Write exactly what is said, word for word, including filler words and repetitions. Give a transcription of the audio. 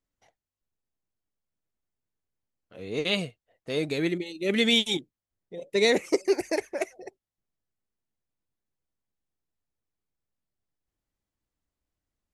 ايه انت ايه جايب لي مين؟ جايب لي مين؟ انت جايب